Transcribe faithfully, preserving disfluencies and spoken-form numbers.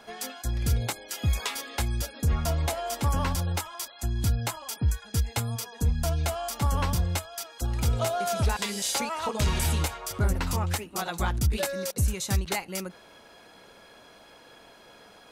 Street, hold on to the seat, burn the concrete while I ride the beat. And if you see a shiny black Lamborghini